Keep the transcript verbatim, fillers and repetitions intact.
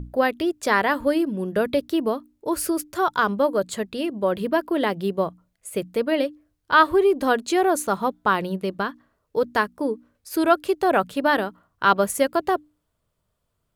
ଶୁକୁଆଟି ଚାରା ହୋଇ ମୁଣ୍ଡ ଟେକିବ ଓ ସୁସ୍ଥ ଆମ୍ବ ଗଛଟିଏ ବଢ଼ିବାକୁ ଲାଗିବ, ସେତେବେଳେ ଆହୁରି ଧୈର୍ଯ୍ୟର ସହ ପାଣି ଦେବା ଓ ତାକୁ ସୁରକ୍ଷିତ ରଖିବାର ଆବଶ୍ୟକତା